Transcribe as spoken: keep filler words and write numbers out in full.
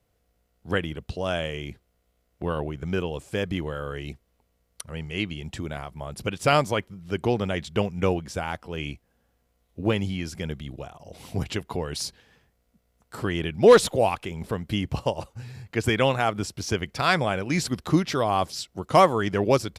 ready to play. Where are we? The middle of February. I mean, maybe in two and a half months. But it sounds like the Golden Knights don't know exactly when he is going to be well, which, of course, created more squawking from people because they don't have the specific timeline. At least with Kucherov's recovery, there was a